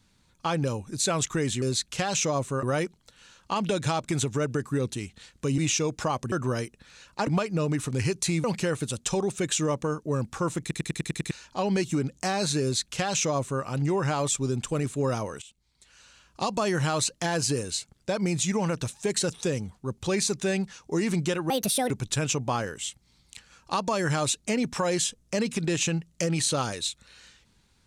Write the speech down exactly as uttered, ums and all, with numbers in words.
I know, it sounds crazy. It's cash offer, right? I'm Doug Hopkins of Red Brick Realty, but you show property right. I might know me from the hit T V. I don't care if it's a total fixer-upper or imperfect. I'll make you an as-is cash offer on your house within twenty-four hours. I'll buy your house as is. That means you don't have to fix a thing, replace a thing, or even get it ready to show to potential buyers. I'll buy your house any price, any condition, any size.